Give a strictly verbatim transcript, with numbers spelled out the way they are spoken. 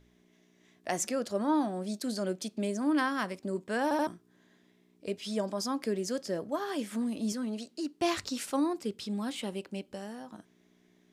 Parce qu'autrement, on vit tous dans nos petites maisons, là, avec nos peurs. Et puis en pensant que les autres, waouh, ils, ils ont une vie hyper kiffante. Et puis moi, je suis avec mes peurs.